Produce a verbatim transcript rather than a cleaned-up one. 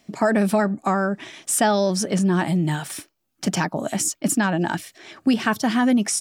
part of our ourselves is not enough to tackle this. It's not enough. We have to have an